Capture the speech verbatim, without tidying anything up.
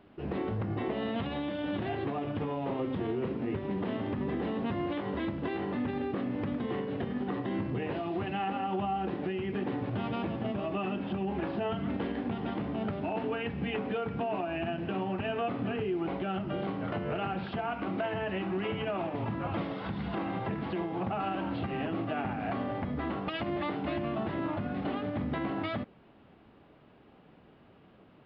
乱说着你。Well, when I was a baby, Mama told me, son, always be a good boy and don't ever play with guns. But I shot a man in Rio to watch him die.